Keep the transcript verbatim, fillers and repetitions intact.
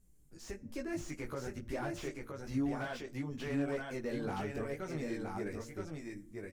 Se chiedessi che cosa ti piace, che cosa ti piace di un genere e dell'altro, che cosa mi diresti? Che cosa mi diresti?